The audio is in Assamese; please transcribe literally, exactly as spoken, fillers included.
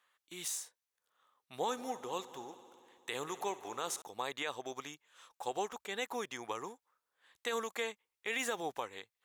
ইছ, মই মোৰ দলটোক তেওঁলোকৰ বোনাছ কমাই দিয়া হ'ব বুলি খবৰটো কেনেকৈ দিওঁ বাৰু? তেওঁলোকে এৰি যাবও পাৰে।